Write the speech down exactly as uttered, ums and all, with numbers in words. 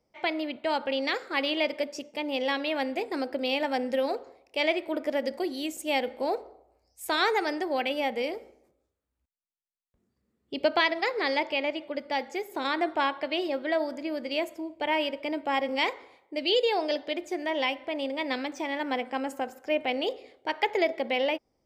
பண்ணி விட்டோம் அப்படின்னா அடியில் இருக்க சிக்கன் எல்லாமே வந்து நமக்கு மேலே வந்துடும். கிளறி கொடுக்கறதுக்கும் ஈஸியாக இருக்கும். சாதம் வந்து உடையாது. இப்போ பாருங்கள், நல்லா கிளறி கொடுத்தாச்சு. சாதம் பார்க்கவே எவ்வளோ உதிரி உதிரியாக சூப்பராக இருக்குன்னு பாருங்கள். இந்த வீடியோ உங்களுக்கு பிடிச்சிருந்தால் லைக் பண்ணிடுங்க. நம்ம சேனலை மறக்காமல் சப்ஸ்கிரைப் பண்ணி பக்கத்தில் இருக்க பெல்லை